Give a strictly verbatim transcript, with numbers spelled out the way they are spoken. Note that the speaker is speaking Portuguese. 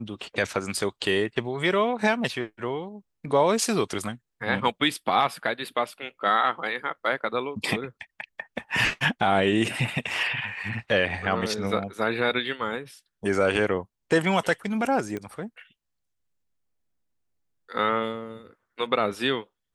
do que quer fazer não sei o quê. Tipo, virou, realmente, virou igual esses outros, né? É, Hum. rompe o espaço, cai do espaço com o carro, aí, rapaz, é cada loucura. Aí, é, Ah, realmente exa- não exagero demais. exagerou. Teve um até que foi no Brasil, não foi? Ah, no Brasil.